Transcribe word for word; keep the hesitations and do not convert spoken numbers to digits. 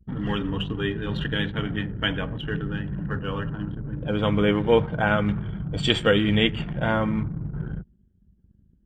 more than most of the, the Ulster guys. How did you find the atmosphere today compared to other times? It was unbelievable. Um, it's just very unique. Um,